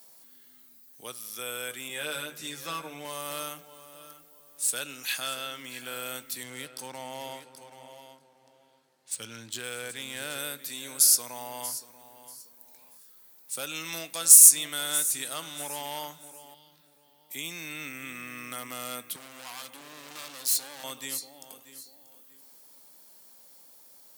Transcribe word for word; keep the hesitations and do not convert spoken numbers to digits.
والذاريات ذروا فالحاملات وقرا فالجاريات يسرا فالمقسمات أمرا إنما توعدون لصادق